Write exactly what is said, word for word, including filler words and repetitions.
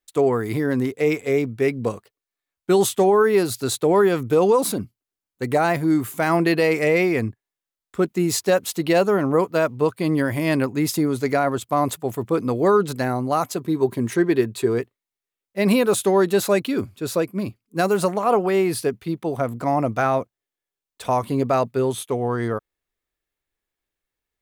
story here in the A A Big Book. Bill's story is the story of Bill Wilson, the guy who founded A A and put these steps together and wrote that book in your hand. At least he was the guy responsible for putting the words down. Lots of people contributed to it. And he had a story just like you, just like me. Now, there's a lot of ways that people have gone about talking about Bill's story or